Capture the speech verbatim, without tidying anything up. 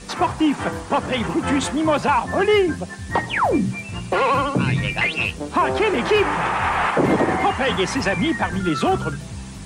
Sportif, Popeye, Brutus, Mimosa, Olive. Ah, j'ai gagné. Ah, quelle équipe! Popeye et ses amis parmi les autres